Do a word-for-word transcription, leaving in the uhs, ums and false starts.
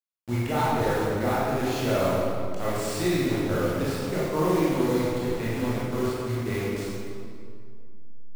We got there, we got to the show, I was sitting with her. This is early, early, I think, one of the first few days.